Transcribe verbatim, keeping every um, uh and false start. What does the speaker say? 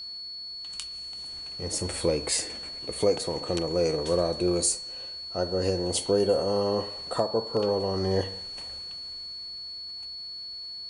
and some flakes. The flakes won't come till later. What I'll do is I'll go ahead and spray the uh, copper pearl on there.